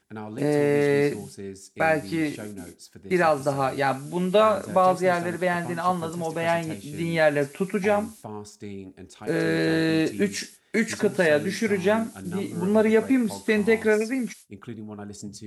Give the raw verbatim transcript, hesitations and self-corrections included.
Ee, belki biraz daha, yani bunda bazı yerleri beğendiğini anladım. O beğendiğin yerleri tutacağım. Ee, üç, üç kıtaya düşüreceğim. Bunları yapayım, seni tekrar arayayım.